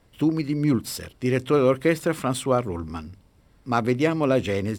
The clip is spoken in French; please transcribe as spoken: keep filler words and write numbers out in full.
Stumi di Mülzer, direttore d'orchestra François Ruhlmann. Ma vediamo la genesi